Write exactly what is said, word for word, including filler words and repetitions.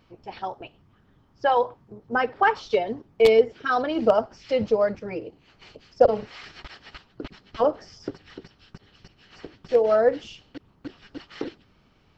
to help me. So my question is, how many books did George read? So books George